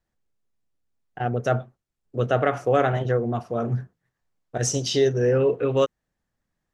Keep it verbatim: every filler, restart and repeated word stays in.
Ah, botar, botar para fora, né, de alguma forma. Faz sentido. Eu, eu vou